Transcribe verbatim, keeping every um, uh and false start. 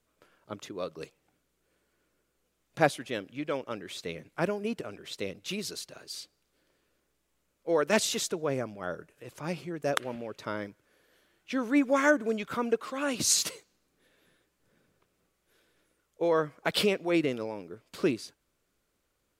I'm too ugly. Pastor Jim, you don't understand. I don't need to understand. Jesus does. Or that's just the way I'm wired. If I hear that one more time, you're rewired when you come to Christ. Or I can't wait any longer. Please,